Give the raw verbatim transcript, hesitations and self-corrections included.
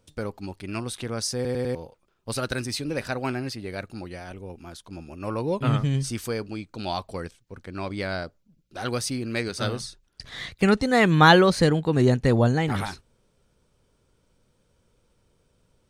pero como que no los quiero hacer. O, o sea, la transición de dejar one-liners y llegar como ya a algo más como monólogo, uh-huh. sí fue muy como awkward, porque no había algo así en medio, ¿sabes? Uh-huh. Que no tiene de malo ser un comediante de one-liners. Ajá.